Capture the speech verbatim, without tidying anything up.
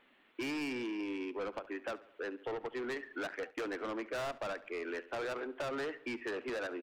y bueno, facilitar en todo lo posible la gestión económica para que les salga rentable y se decida la